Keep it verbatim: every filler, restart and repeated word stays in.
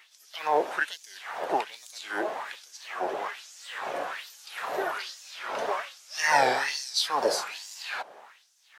あの振り返ってこうどんな感じでだったんですか？そうですね。